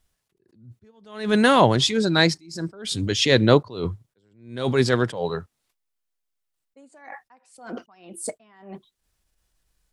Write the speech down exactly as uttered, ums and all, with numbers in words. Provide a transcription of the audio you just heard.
People don't even know. And she was a nice, decent person, but she had no clue. Nobody's ever told her. These are excellent points. And